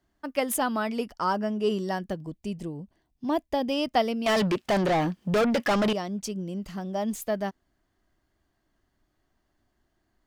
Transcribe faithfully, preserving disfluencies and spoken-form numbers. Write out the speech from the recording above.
ಆ ಕೆಲ್ಸಾ ಮಾಡ್ಲಿಕ್ ಆಗಂಗೇ ಇಲ್ಲಂತ ಗೊತ್ತಿದ್ರೂ ಮತ್ ಅದೇ ತಲಿಮ್ಯಾಲ್ ಬಿತ್ತಂದ್ರ ದೊಡ್ಡ್ ಕಮರಿ ಅಂಚಿಗ್ ನಿಂತ್‌ಹಂಗ್ ಅನಸ್ತದ.